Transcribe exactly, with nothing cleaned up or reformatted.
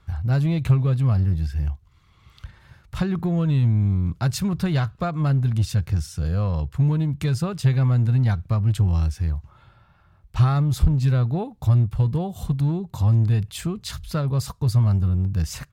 나중에 결과 좀 알려주세요. 팔육공오 님, 아침부터 약밥 만들기 시작했어요. 부모님께서 제가 만드는 약밥을 좋아하세요. 밤 손질하고 건포도, 호두, 건대추, 찹쌀과 섞어서 만들었는데 색